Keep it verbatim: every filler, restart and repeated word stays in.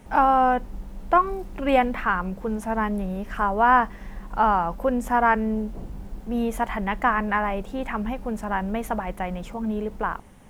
เอ่อต้องเรียนถามคุณสรัญอย่างนี้ค่ะว่าเอ่อคุณสรัญมีสถานการณ์อะไรที่ทำให้คุณสรัญไม่สบายใจในช่วงนี้หรือเปล่า